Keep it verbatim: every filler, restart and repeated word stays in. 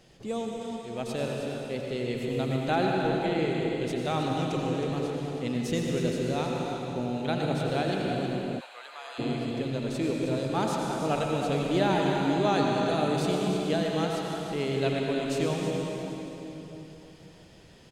Va a ser este, fundamental porque presentábamos muchos problemas en el centro de la ciudad con grandes basurales y bueno, problemas de gestión de residuos, pero además con la responsabilidad individual de cada vecino y además eh, la recolección